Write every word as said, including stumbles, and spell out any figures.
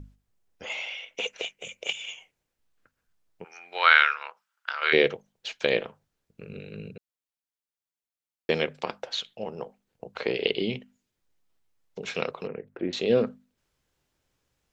Eh, eh, eh, eh. Bueno, a ver, espera. Mm, tener patas o no. Ok. Funcionar con electricidad.